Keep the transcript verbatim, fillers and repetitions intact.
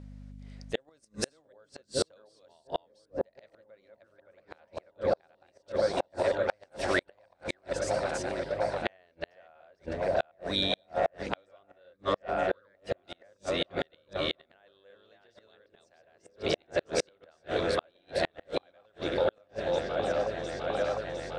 There was this horse that's so small that everybody, everybody had, you know, everybody had three ears, and uh, we, I was on the on the T D C committee, and I literally just learned no meetings. It was Steve Dunn, it was me, and five other people.